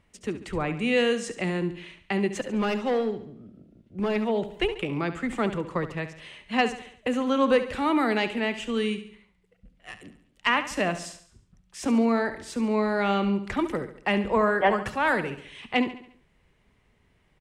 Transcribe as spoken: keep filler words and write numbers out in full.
to, to ideas, and and it's my whole my whole thinking, my prefrontal cortex has is a little bit calmer, and I can actually access some more some more um, comfort and or That's- or clarity. And